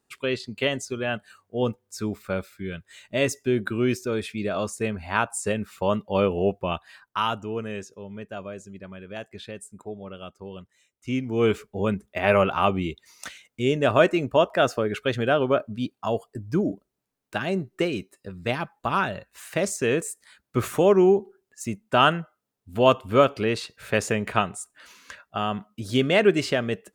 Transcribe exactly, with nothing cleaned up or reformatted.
sprechen, kennenzulernen und zu verführen. Es begrüßt euch wieder aus dem Herzen von Europa Adonis und mit dabei sind wieder meine wertgeschätzten Co-Moderatoren Teen Wolf und Errol Abi. In der heutigen Podcast-Folge sprechen wir darüber, wie auch du dein Date verbal fesselst, bevor du sie dann wortwörtlich fesseln kannst. Ähm, je mehr du dich ja mit